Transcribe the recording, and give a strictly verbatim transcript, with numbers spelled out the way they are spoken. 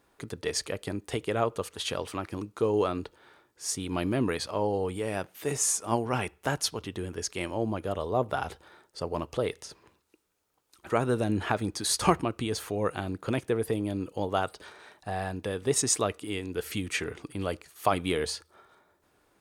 at the disk, I can take it out of the shelf and I can go and see my memories. Oh yeah, this, oh right, that's what you do in this game. Oh my god, I love that. So I want to play it. Rather than having to start my P S four and connect everything and all that. And uh, this is like in the future, in like five years.